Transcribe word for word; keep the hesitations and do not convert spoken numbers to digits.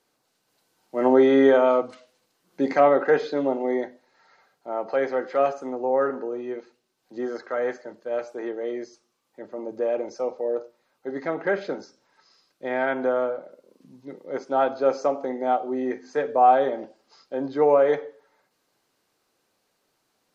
When we uh, become a Christian, when we uh, place our trust in the Lord and believe Jesus Christ, confess that He raised Him from the dead and so forth, we become Christians. And uh, it's not just something that we sit by and enjoy